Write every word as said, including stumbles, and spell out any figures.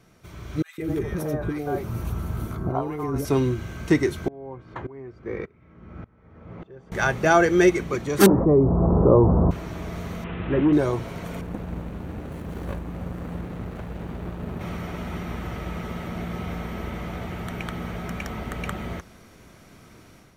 Tonight, I want to get some tickets for Wednesday. Just, I doubt it make it, but just in case, so let me know.